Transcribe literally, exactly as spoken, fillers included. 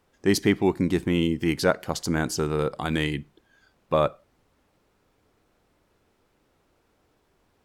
these people can give me the exact custom answer that I need, but